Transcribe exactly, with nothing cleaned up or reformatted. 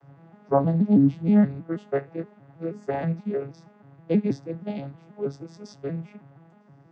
From an engineering perspective, the fan tune's biggest advantage was the suspension.